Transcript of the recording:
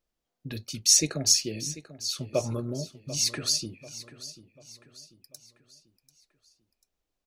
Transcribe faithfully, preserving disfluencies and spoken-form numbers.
de type séquentiel sont par moments discursives.